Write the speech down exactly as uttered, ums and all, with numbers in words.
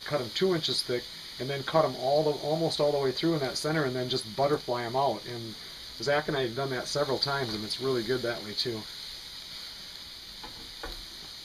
cut them two inches thick, and then cut them all the, almost all the way through in that center, and then just butterfly them out. And Zach and I have done that several times, and it's really good that way too.